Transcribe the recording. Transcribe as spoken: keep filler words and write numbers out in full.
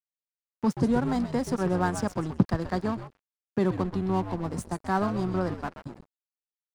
Posteriormente su relevancia política decayó, pero continuó como destacado miembro del partido.